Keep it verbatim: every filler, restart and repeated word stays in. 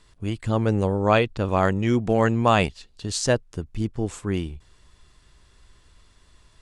We come in the right of our newborn might to set the people free.